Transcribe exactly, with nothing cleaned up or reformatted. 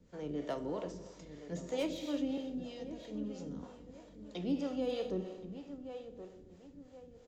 или Долорес, настоящего же я ее так и не узнал. Видел я ее только, видел я ее только.